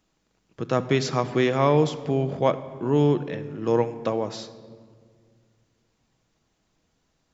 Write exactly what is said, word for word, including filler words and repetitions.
Pertapis Halfway House, Poh Huat Road and Lorong Tawas.